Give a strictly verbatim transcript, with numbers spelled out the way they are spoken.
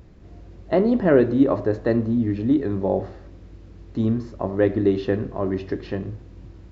any parody of the standee usually involve themes of regulation or restriction